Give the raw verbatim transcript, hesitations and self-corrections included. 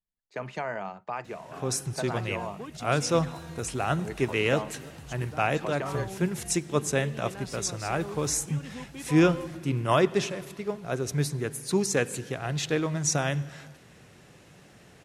Kosten zu übernehmen. Also, das Land gewährt einen Beitrag von fünfzig Prozent auf die Personalkosten für die Neubeschäftigung. Also es müssen jetzt zusätzliche Anstellungen sein,